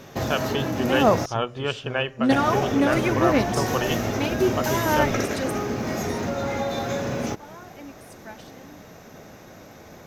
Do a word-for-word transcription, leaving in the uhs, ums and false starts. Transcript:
ছাব্বিশ জুলাই No. ভারতীয় সেনাই No, পাকিস্তানি no, সেনার you পরাস্ত wouldn't. করে Maybe Pakistan uh, it's just